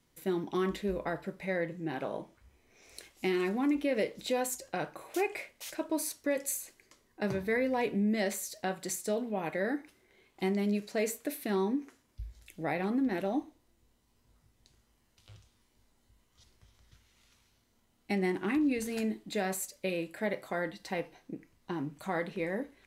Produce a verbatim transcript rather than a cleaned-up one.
film onto our prepared metal. And I want to give it just a quick couple spritz of a very light mist of distilled water, and then you place the film right on the metal. And then I'm using just a credit card type um, card here.